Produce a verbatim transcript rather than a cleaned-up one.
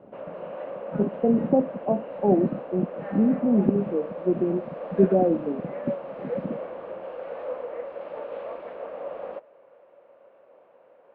The concept of oath is deeply rooted within Judaism.